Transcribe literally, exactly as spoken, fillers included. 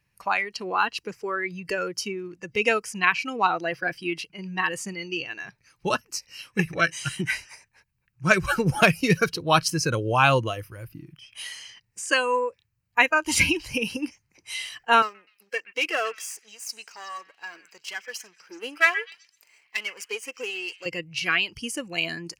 required to watch before you go to the Big Oaks National Wildlife Refuge in Madison, Indiana. What? Wait, what? why, why do you have to watch this at a wildlife refuge? So I thought the same thing. Um, but Big Oaks used to be called um, the Jefferson Proving Ground. And it was basically like a giant piece of land